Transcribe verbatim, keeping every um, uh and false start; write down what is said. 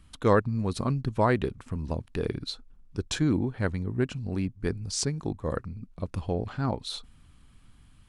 garden was undivided from Loveday's, the two having originally been the single garden of the whole house.